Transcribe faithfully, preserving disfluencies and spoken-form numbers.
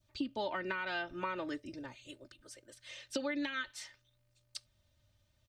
people are not a monolith, even I hate when people say this. So we're not